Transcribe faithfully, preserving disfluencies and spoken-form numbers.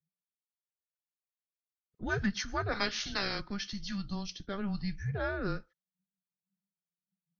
Ouais, mais tu vois la machine euh, quand je t'ai dit au dont je t'ai parlé au début là, euh,